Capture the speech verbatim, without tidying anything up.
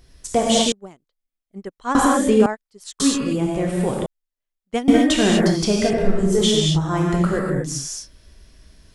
steps she went, and deposited the ark discreetly at their foot, then returned to take up her position behind the curtains.